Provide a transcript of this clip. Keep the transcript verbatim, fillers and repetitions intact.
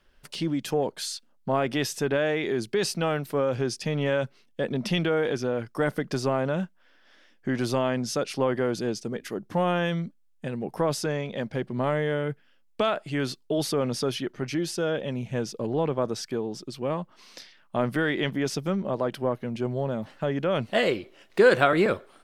Kiwi Talks. My guest today is best known for his tenure at Nintendo as a graphic designer who designed such logos as the Metroid Prime, Animal Crossing, and Paper Mario. But he was also an associate producer, and he has a lot of other skills as well. I'm very envious of him. I'd like to welcome Jim Wornow. How are you doing? Hey, good. How are you?